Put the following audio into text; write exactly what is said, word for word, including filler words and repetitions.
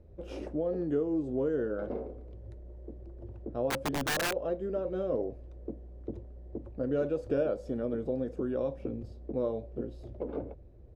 Which one goes where? How I figured that out, I do not know. Maybe I just guess, you know, there's only three options. Well, there's